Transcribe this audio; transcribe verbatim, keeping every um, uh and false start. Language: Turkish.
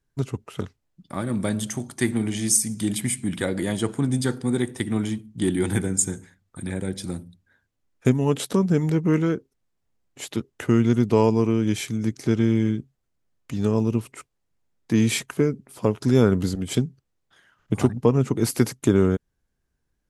da çok güzel. Aynen, bence çok teknolojisi gelişmiş bir ülke. Yani Japonya deyince aklıma direkt teknoloji geliyor nedense. Hani her açıdan. Hem o açıdan hem de böyle işte köyleri, dağları, yeşillikleri, binaları çok değişik ve farklı yani bizim için. Ve çok Aynen. bana çok estetik geliyor.